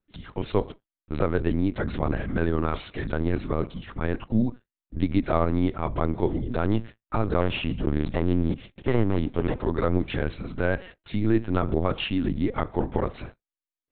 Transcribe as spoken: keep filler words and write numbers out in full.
osob, zavedení tzv. Milionářské daně z velkých majetků, digitální a bankovní daň a další druhy zdanění, které mají podle programu ČSSD cílit na bohatší lidi a korporace.